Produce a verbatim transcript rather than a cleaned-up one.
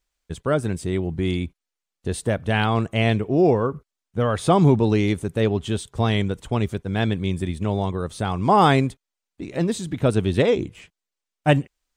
his presidency will be to step down, and or there are some who believe that they will just claim that the twenty-fifth Amendment means that he's no longer of sound mind, and this is because of his age. And